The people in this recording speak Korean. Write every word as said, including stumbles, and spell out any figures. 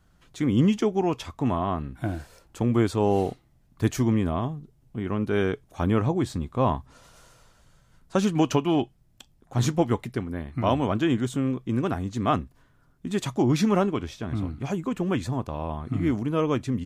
지금 인위적으로 자꾸만 네. 정부에서 대출금리나 이런 데 관여를 하고 있으니까 사실 뭐 저도 관심법이 없기 때문에 음. 마음을 완전히 읽을 수 있는 건 아니지만 이제 자꾸 의심을 하는 거죠, 시장에서. 음. 야, 이거 정말 이상하다. 이게 음. 우리나라가 지금